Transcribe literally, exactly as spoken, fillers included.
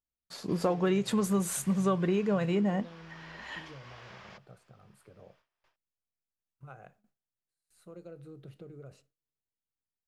os algoritmos nos, nos obrigam ali,ね。年以上前のは確かなんですけど、はい。それからずっと一人暮らし